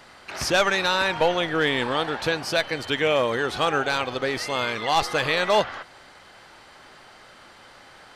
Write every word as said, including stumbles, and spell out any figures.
seventy-nine Bowling Green. We're under ten seconds to go. Here's Hunter down to the baseline. Lost the handle.